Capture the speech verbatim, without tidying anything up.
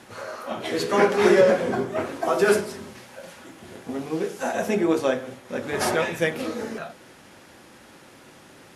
It's probably, uh, I'll just remove it. I think it was like, like this, don't you think?